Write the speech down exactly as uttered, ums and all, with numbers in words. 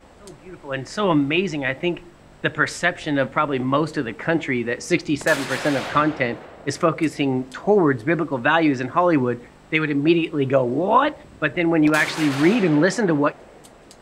So beautiful and so amazing. I think the perception of probably most of the country that sixty-seven percent of content is focusing towards biblical values in Hollywood, they would immediately go, what? But then when you actually read and listen to what